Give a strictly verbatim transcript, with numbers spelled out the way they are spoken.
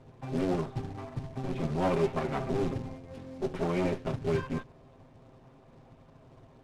rua, onde mora o vagabundo, o poeta, poetista.